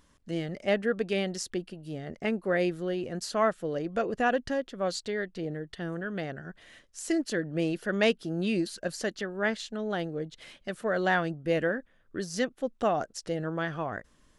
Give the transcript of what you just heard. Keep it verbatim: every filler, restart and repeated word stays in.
Then Edra began to speak again, and gravely and sorrowfully, but without a touch of austerity in her tone or manner, censured me for making use of such irrational language and for allowing bitter, resentful thoughts to enter my heart.